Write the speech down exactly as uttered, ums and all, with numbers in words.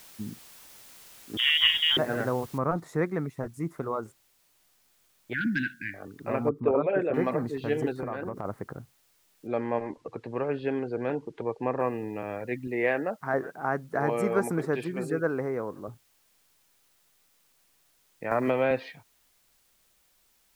لا لا، لو اتمرنتش رجل مش هتزيد في الوزن. يا عم لا، يعني لو انا ما كنت والله اتمرنتش لما رجل رحت مش الجيم هتزيد في زمان، العضلات على فكرة. لما كنت بروح الجيم زمان كنت بتمرن آه، رجل ياما، ه- هت- هتزيد وما بس مش كنتش هتزيد بزيد. الزيادة اللي هي والله. يا عم ماشي.